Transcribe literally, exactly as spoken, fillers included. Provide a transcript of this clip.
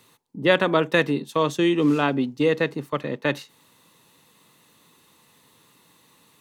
jewtaɓal tati so suuyi ɗum laabi jeetati fota e tati.